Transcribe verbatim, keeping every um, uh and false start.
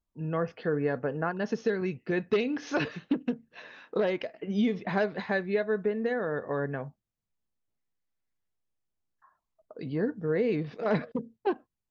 North Korea, but not necessarily good things. Like you've have have you ever been there or or no? You're brave.